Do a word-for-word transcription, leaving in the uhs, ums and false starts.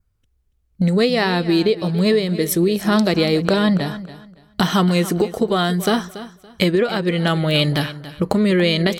niwe yaabaire omwebembezi w'ihanga rya Uganda aha mwezi gw'okubanza ebiro abiri na mwenda rukumi rwenda